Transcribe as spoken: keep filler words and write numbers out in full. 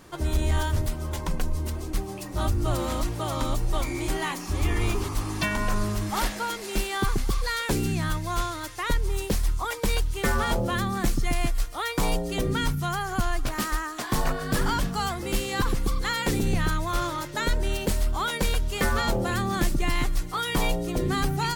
Ọ̀pọ̀ ọ̀pọ̀ ọ̀pọ̀ mi láṣìírí. Ọkọ mi yọ láàrin àwọn ọ̀tá mi. Ó ní kí n má bá wọn ṣe, ó ní kí n má fọyà. Ọkọ mi yọ láàrin àwọn ọ̀tá mi. Ó ní kí n má bá wọn jẹ, ó ní kí n má fọ.